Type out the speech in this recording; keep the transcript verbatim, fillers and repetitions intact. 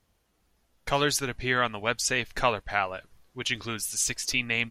Colors that appear on the WebSafe color palette, which includes the sixteen named